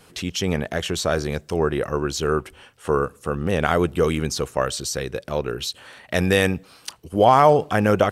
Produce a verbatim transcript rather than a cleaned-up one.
Teaching and exercising authority are reserved for, for men. I would go even so far as to say the elders. And then while I know Doctor